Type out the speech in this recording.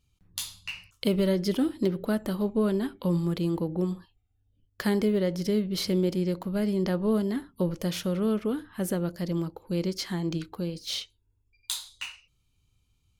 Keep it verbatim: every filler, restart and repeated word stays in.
Ebiragiro nibikwataho boona omu muringo gumwe kandi ebiragiro ebi bishemereire kubarinda boona obutashororwa haza bakaremwa kuhwera ekihandiiko eki.